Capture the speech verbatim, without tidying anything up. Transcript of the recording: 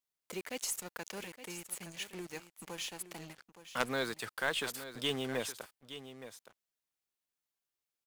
Три качества, которые ты ценишь в людях больше остальных. Одно из этих качеств — гений места.